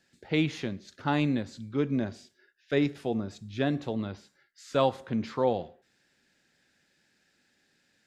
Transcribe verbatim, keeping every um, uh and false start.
patience, kindness, goodness, faithfulness, gentleness, self-control.